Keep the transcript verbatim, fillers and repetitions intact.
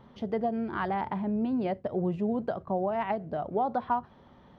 مشددا على أهمية وجود قواعد واضحة